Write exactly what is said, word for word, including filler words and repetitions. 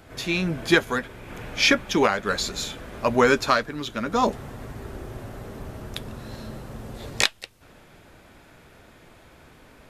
eighteen different ship-to addresses of where the tie pin was going to go.